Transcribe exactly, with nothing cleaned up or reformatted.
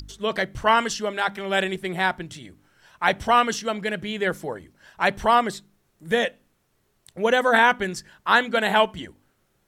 Look, I promise you I'm not going to let anything happen to you. I promise you I'm going to be there for you. I promise that whatever happens, I'm going to help you.